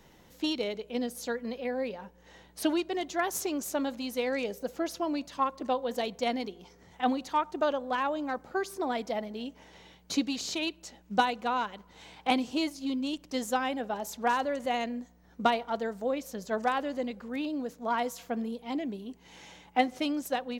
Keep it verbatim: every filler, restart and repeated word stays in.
defeated in a certain area. So we've been addressing some of these areas. The first one we talked about was identity. And we talked about allowing our personal identity to be shaped by God and his unique design of us rather than by other voices, or rather than agreeing with lies from the enemy and things that we